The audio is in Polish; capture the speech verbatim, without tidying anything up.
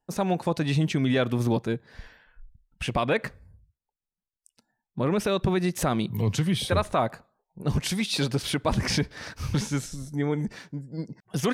samą kwotę dziesięć miliardów złotych. Przypadek? Możemy sobie odpowiedzieć sami. No oczywiście. Teraz tak. No oczywiście, że to jest przypadek. Że, że nie,